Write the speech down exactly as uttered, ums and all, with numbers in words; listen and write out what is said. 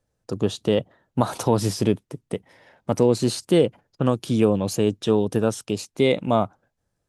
得して、まあ投資するって言って、まあ投資して、その企業の成長を手助けして、まあ